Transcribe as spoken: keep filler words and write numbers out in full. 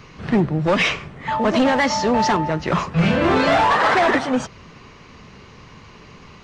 嗯，不会，我停留在食物上比较久。这不是你。